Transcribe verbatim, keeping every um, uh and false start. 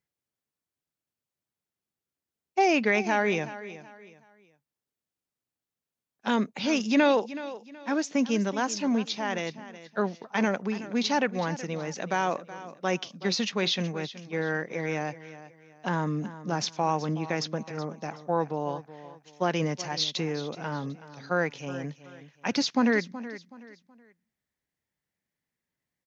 Hey, Greg, how are you? Um, hey, you know, I was thinking the last time we chatted, or I don't know, we we chatted once anyways about like your situation with your area um last fall when you guys went through that horrible flooding attached to um the hurricane. I just wondered,